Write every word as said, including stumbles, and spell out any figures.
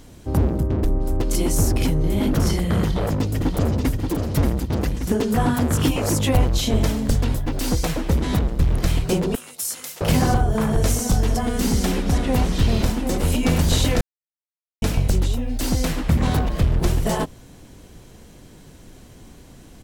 Disconnected. The lines keep stretching in muted colors. The lines keep stretching. The future without